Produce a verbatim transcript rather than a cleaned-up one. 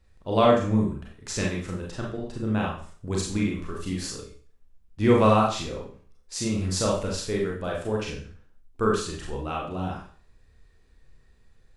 A large wound, extending from the temple to the mouth, was bleeding profusely. Diavolaccio, seeing himself thus favored by fortune, burst into a loud laugh.